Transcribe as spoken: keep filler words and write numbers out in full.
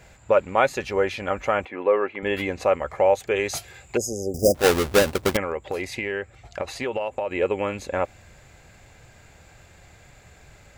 But in my situation, I'm trying to lower humidity inside my crawl space. This is an example of a vent that we're going to replace here. I've sealed off all the other ones, and I've